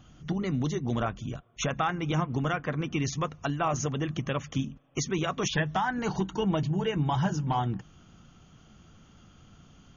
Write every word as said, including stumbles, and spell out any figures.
तूने मुझे गुमराह किया। शैतान ने यहाँ गुमराह करने की निस्बत अल्लाह अज़्ज़ व जल की तरफ की। इसमें या तो शैतान ने खुद को मजबूर महज मान